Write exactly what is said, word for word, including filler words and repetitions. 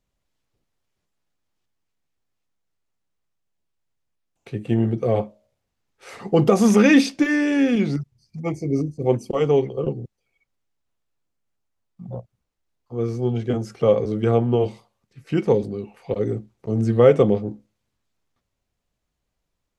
Okay, gehen wir mit A. Und das ist richtig! Das ist der Besitzer von zweitausend Euro. Ja, aber es ist noch nicht ganz klar. Also wir haben noch die viertausend Euro Frage. Wollen Sie weitermachen?